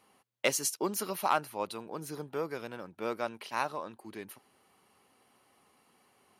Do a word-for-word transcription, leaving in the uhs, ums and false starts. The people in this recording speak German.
Es ist unsere Verantwortung, unseren Bürgerinnen und Bürgern klare und gute Informationen zu geben.